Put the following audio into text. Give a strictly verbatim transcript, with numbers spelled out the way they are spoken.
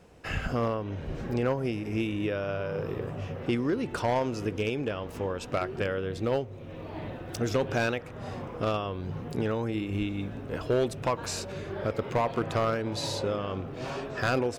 Um, you know, he he uh, he really calms the game down for us back there. There's no there's no panic. Um, you know, he, he holds pucks at the proper times, um, handles